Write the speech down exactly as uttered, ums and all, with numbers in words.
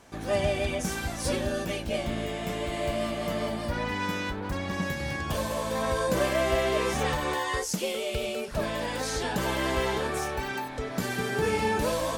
Place to begin. Always asking questions. We're